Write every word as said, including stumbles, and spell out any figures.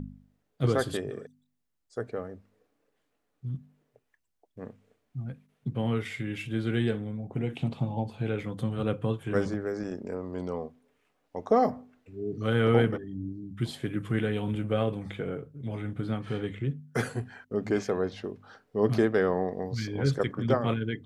Ah bah, ça c'est qui sûr, est, ouais. ça qui est horrible. Mm. Mm. Ouais. Bon, je suis, je suis désolé, il y a mon, mon coloc qui est en train de rentrer, là, je l'entends ouvrir la porte, puis je vais Vas-y, vas-y. Non, mais non. Encore? Ouais, ouais, Bon, ouais, bah, ben, il- en plus il fait du bruit là, il rentre du bar, donc euh, bon, je vais me poser un peu avec lui. ok, ça va être chaud. Ok, Ouais. ben on, on s- Mais on ouais, se c'était capte plus cool de tard, hein. parler avec